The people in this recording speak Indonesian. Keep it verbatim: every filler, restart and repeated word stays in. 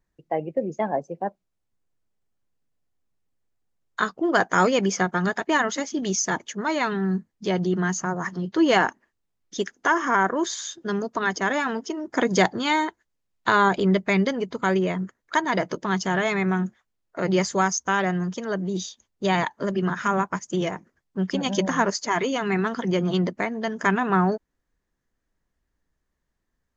kita gitu bisa nggak sih, Fat? Aku nggak tahu ya bisa apa nggak, tapi harusnya sih bisa. Cuma yang jadi masalahnya itu ya kita harus nemu pengacara yang mungkin kerjanya uh, independen gitu kali ya. Kan ada tuh pengacara yang memang uh, dia swasta dan mungkin lebih ya lebih mahal lah pasti ya. Mungkin ya kita Mm-mm. harus cari yang memang kerjanya independen karena mau